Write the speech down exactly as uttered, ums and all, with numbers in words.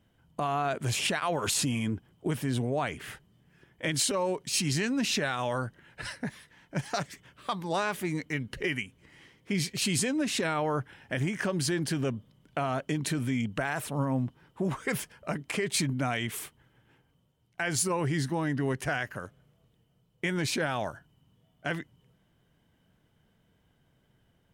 uh, the shower scene with his wife. And so she's in the shower. I'm laughing in pity. He's she's in the shower, and he comes into the uh, into the bathroom with a kitchen knife, as though he's going to attack her in the shower. Have,